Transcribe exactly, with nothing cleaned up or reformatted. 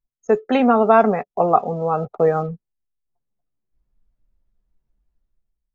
Sed pli malvarme ol la unuan fojon.